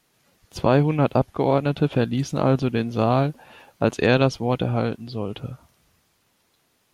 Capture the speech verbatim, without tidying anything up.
Zweihundert Abgeordnete verließen also den Saal, als er das Wort erhalten sollte.